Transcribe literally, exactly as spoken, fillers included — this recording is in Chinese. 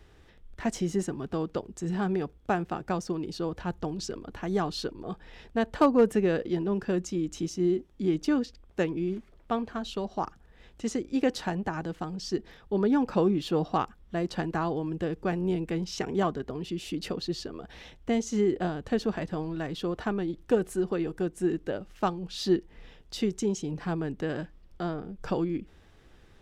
他其实什么都懂，只是他没有办法告诉你说他懂什么，他要什么。那透过这个眼动科技，其实也就等于帮他说话，就是一个传达的方式。我们用口语说话来传达我们的观念跟想要的东西需求是什么，但是呃，特殊孩童来说，他们各自会有各自的方式去进行他们的呃口语。